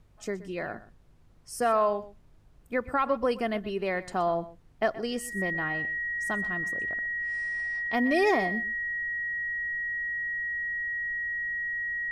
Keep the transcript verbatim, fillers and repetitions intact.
your gear. So you're probably going to be there till at least midnight, sometimes later. And then